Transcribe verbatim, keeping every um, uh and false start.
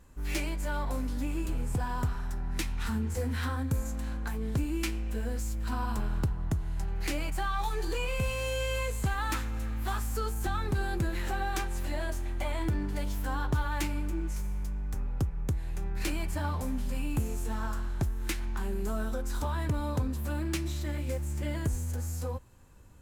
Peter und Lisa, Hand in Hand, ein Liebespaar. Peter und Lisa, was zusammengehört, wird endlich vereint. Peter und Lisa, all eure Träume und Wünsche, jetzt ist es so.